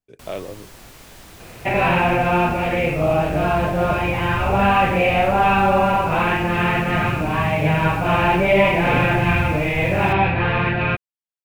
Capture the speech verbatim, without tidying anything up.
I love it.